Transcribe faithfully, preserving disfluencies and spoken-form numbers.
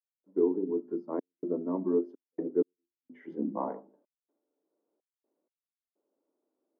building was designed with a number of sustainability features in mind.